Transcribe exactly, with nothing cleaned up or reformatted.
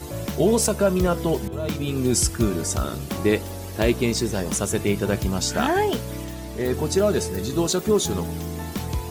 大阪港ドライビングスクールさんで体験取材をさせていただきました。はい。えー、こちらはですね、自動車教習の